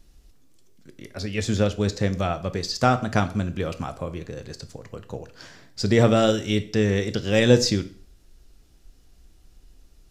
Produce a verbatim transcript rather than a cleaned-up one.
Altså, jeg synes også, West Ham var, var bedst i starten af kampen, men det blev også meget påvirket af, at Leicester får et rødt kort. Så det har været et, et relativt